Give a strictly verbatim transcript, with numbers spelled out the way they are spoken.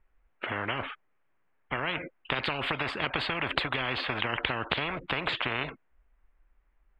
Fair enough. All right. That's all for this episode of Two Guys to the Dark Tower came. Thanks, Jay.